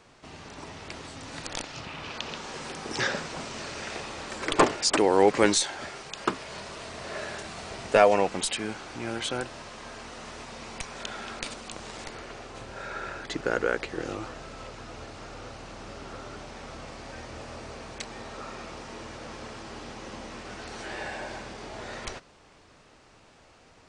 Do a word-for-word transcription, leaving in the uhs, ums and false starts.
This door opens. That one opens too on the other side. Too bad back here though.